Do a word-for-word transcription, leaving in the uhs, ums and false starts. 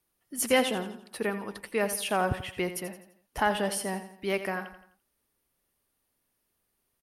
Zwierzę, któremu utkwiła strzała w grzbiecie, tarza się, biega.